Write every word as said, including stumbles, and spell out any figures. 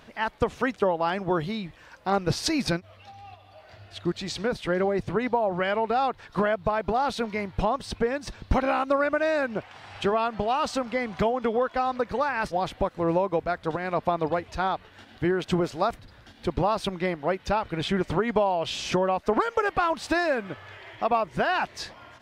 at the free throw line where he on the season. Scoochie Smith straight away three ball rattled out, grabbed by Blossomgame, pumps, spins, put it on the rim and in. Jerron Blossomgame going to work on the glass. Washbuckler logo back to Randolph on the right top. Veers to his left to Blossomgame, right top, going to shoot a three ball, short off the rim, but it bounced in. How about that?